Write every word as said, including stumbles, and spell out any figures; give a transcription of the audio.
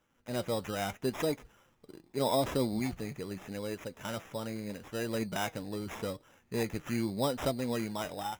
N F L draft. It's like, you know, also we think, at least anyway, it's like kind of funny and it's very laid back and loose. So, like, if you want something where you might laugh